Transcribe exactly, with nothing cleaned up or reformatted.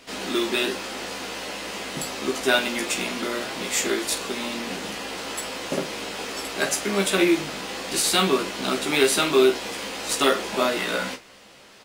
lube it, look down in your chamber, make sure it's clean. That's pretty much how you disassemble it. Now to reassemble it, start by uh,